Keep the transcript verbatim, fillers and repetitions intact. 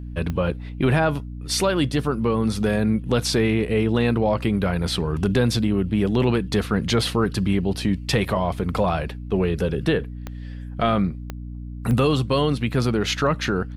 but it would have slightly different bones than, let's say, a land-walking dinosaur. The density would be a little bit different just for it to be able to take off and glide the way that it did. Um, those bones, because of their structure,